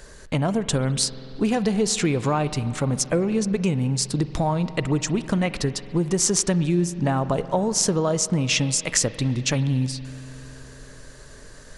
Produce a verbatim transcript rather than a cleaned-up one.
In other terms, we have the history of writing from its earliest beginnings to the point at which we connected with the system used now by all civilized nations excepting the Chinese.